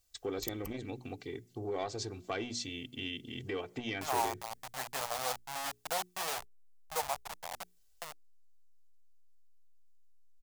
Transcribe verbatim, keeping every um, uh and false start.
escuela hacían lo mismo, como que tú jugabas a ser un país y, y, y debatían sobre...